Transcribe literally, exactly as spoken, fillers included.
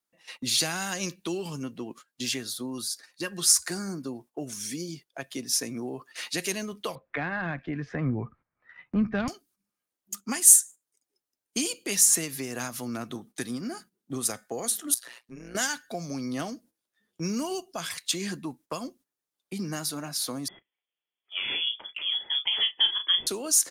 já em torno do, de Jesus, já buscando ouvir aquele Senhor, já querendo tocar aquele Senhor. Então, mas e perseveravam na doutrina dos apóstolos, na comunhão, no partir do pão e nas orações. Pessoas